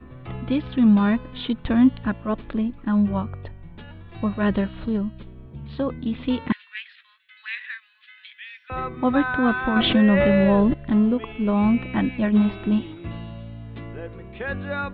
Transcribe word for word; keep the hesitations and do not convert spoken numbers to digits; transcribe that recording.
This remark, she turned abruptly and walked, or rather flew, so easy and graceful were her movements, over to a portion of the wall and looked long and earnestly